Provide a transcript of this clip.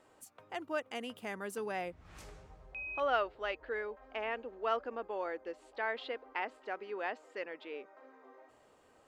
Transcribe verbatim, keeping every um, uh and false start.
and put any cameras away. Hello, flight crew, and welcome aboard the Starship S W S Synergy.